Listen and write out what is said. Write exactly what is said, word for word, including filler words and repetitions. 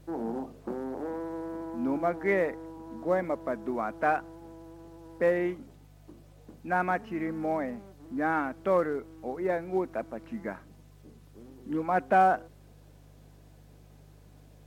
Numage goema paduata pei nama chirimoe nya toru o ia nguta pachiga. Nyumata